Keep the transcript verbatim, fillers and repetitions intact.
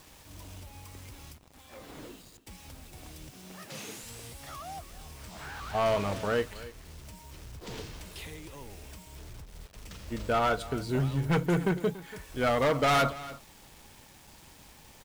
Oh, no break. K O. You dodge Kazuya. Yo, don't dodge.